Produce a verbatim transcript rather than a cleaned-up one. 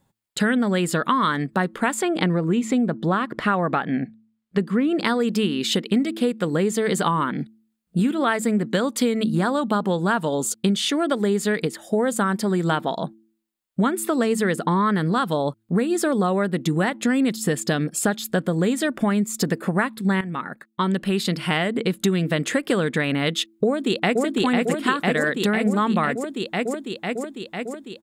Turn the laser on by pressing and releasing the black power button. The green L E D should indicate the laser is on. Utilizing the built-in yellow bubble levels, ensure the laser is horizontally level. Once the laser is on and level, raise or lower the Duet drainage system such that the laser points to the correct landmark on the patient head if doing ventricular drainage, or the exit or the point exit of the catheter during lumbar.